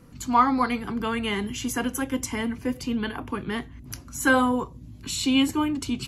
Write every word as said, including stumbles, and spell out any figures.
Tomorrow morning I'm going in. She said it's like a ten, fifteen minute appointment. So she is going to teach